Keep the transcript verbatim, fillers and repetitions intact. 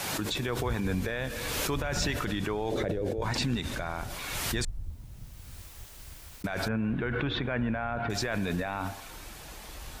치려고 했는데 또다시 그리로 가려고 하십니까? 예수 낮은 열두 시간이나 되지 않느냐?